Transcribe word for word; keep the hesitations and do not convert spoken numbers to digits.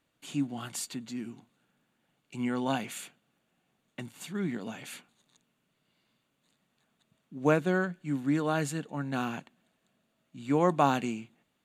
he wants to do in your life and through your life. Whether you realize it or not, your body